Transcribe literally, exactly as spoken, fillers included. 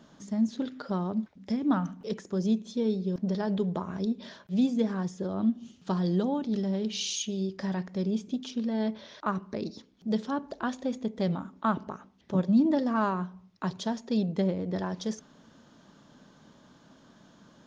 sensul că tema expoziției de la Dubai vizează valorile și caracteristicile apei. De fapt, asta este tema, apa. Pornind de la această idee, de la acest